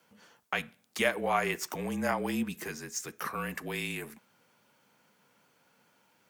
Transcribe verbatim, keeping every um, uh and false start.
I get why it's going that way because it's the current way of